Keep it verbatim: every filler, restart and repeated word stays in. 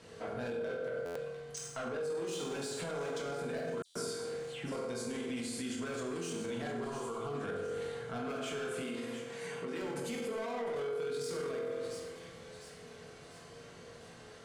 a, a resolution list, kind of like Jonathan Edwards. He wrote this new, these these resolutions, and he had well over a hundred. I'm not sure if he was able to keep them all, or if it was just sort of like